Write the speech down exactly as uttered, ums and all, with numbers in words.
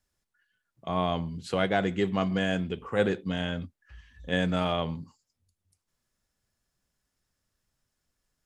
Um, so I got to give my man the credit, man. And um,